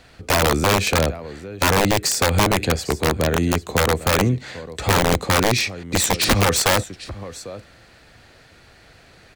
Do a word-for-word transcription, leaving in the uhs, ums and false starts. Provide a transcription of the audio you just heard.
دوازده شب برای یک صاحب کسب و کار، برای یک کارآفرین تایم کاریش بیست و چهار ساعت